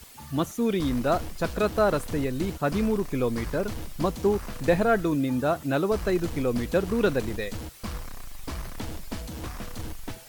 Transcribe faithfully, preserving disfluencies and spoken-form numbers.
ಮಸ್ಸೂರಿಯಿಂದ ಚಕ್ರತಾ ರಸ್ತೆಯಲ್ಲಿ ಹದಿಮೂರು ಕಿಲೋಮೀಟರ್ ಮತ್ತು ಡೆಹ್ರಾಡೂನ್ನಿಂದ ನಲವತ್ತೈದು ಕಿಲೋಮೀಟರ್ ದೂರದಲ್ಲಿದೆ.